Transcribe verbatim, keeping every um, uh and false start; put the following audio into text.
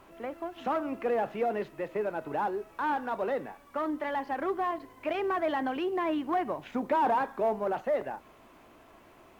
¿Flejos? Son creaciones de seda natural Ana Bolena. Contra las arrugas, crema de lanolina y huevo. Su cara como la seda.